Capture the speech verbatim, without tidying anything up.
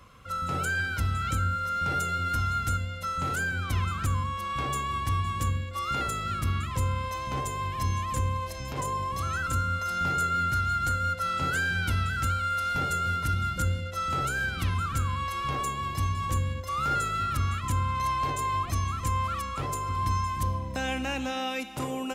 തണലായി തുണ